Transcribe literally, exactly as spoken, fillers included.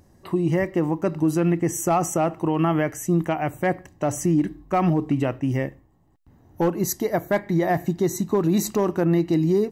हुई है कि वक्त गुजरने के साथ साथ कोरोना वैक्सीन का इफेक्ट तासीर कम होती जाती है और इसके इफेक्ट या एफिकेसी को रिस्टोर करने के लिए